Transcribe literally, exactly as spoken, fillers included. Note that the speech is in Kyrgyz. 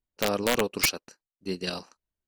товарлар отурушат, — деди ал.